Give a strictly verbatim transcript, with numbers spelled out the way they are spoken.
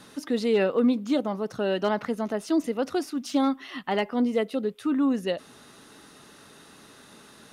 Ce que j'ai euh, omis de dire dans, votre, dans la présentation, c'est votre soutien à la candidature de Toulouse